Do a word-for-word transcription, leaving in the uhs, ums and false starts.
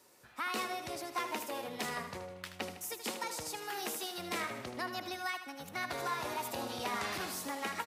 А я выгляжу так растерянно, сучу по-щучьему и синина, но мне плевать на них, на букву и растения. Грустно на